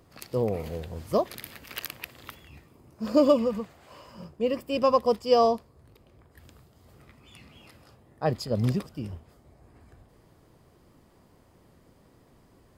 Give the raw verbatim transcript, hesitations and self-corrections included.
どうぞ。ミルクティーパパこっちよ。あれ違う、ミルクティーよ。